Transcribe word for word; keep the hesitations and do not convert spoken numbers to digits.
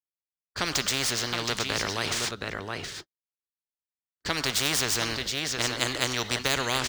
Come to Jesus and you'll live a better life. Live a better life. Come to Jesus and, and, and, and you'll be better off